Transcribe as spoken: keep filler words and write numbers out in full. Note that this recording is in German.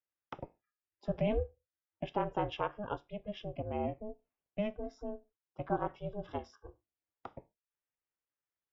Zudem bestand sein Schaffen aus biblischen Gemälden, Bildnissen, dekorativen Fresken.